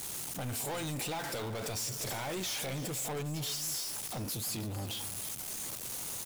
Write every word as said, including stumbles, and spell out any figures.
Meine Freundin klagt darüber, dass sie drei Schränke voll nichts anzuziehen hat.